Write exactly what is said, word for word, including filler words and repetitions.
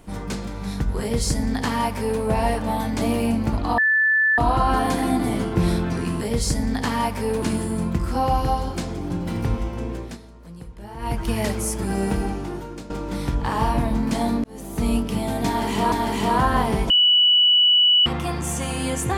Wishing I could write my name on it. Wishing I could you call when you're back at school. I remember thinking I had, I can see it's not